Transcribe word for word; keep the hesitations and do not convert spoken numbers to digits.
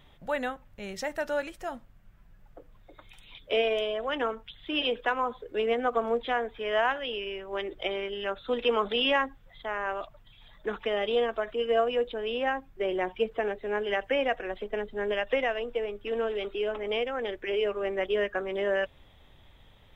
Bueno, eh, ¿ya está todo listo? Eh, bueno, sí, estamos viviendo con mucha ansiedad y bueno, en los últimos días ya nos quedarían a partir de hoy ocho días de la Fiesta Nacional de la Pera, para la Fiesta Nacional de la Pera, veinte, veintiuno y veintidós de enero en el predio Rubén Darío de Camionero de